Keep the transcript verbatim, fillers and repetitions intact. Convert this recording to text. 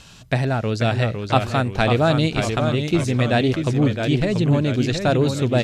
पहला रोज़ा है। अफगान तालिबान ने इस हमले की जिम्मेदारी कबूल की है, जिन्होंने गुज़िश्ता रोज़ सुबह